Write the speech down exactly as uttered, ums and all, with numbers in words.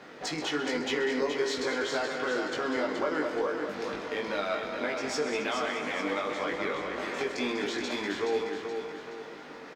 teacher named Jerry Locust, tenor sax player, that turned me on to weather report in uh, nineteen seventy-nine, and when I was like, you know, fifteen or sixteen years old.